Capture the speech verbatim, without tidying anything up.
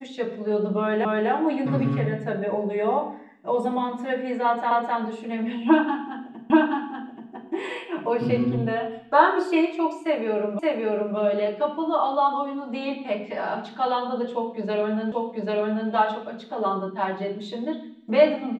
yapılıyordu böyle böyle ama yılda bir kere tabii oluyor. O zaman trafiği zaten zaten düşünemiyorum. O şekilde. Ben bir şeyi çok seviyorum. Seviyorum böyle. Kapalı alan oyunu değil pek. Açık alanda da çok güzel oynanır. Çok güzel oynanır. Daha çok açık alanda tercih etmişimdir. Badminton